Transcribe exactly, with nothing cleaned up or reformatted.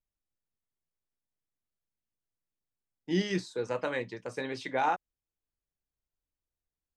Isso, exatamente. Ele está sendo investigado.